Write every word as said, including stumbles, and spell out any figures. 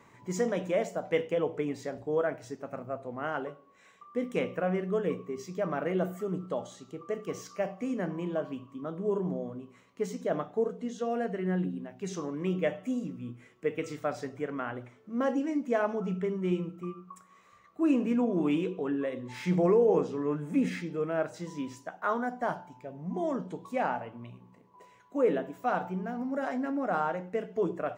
Ti sei mai chiesta perché lo pensi ancora anche se ti ha trattato male? Perché, tra virgolette, si chiama relazioni tossiche perché scatena nella vittima due ormoni che si chiama cortisolo e adrenalina, che sono negativi perché ci fanno sentire male, ma diventiamo dipendenti. Quindi lui, o il scivoloso, o il viscido narcisista, ha una tattica molto chiara in mente, quella di farti innamorare per poi trattenere